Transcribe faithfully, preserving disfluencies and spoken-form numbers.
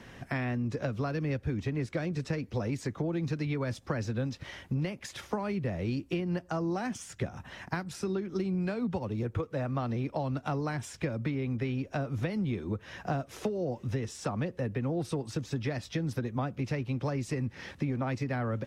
And uh, Vladimir Putin is going to take place, according to the U S president, next Friday in Alaska. Absolutely nobody had put their money on Alaska being the uh, venue uh, for this summit. There'd been all sorts of suggestions that it might be taking place in the United Arab